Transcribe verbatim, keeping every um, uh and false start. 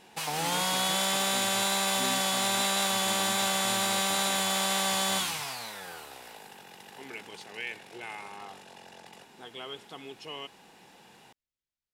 Hombre, pues a ver, la, la clave está mucho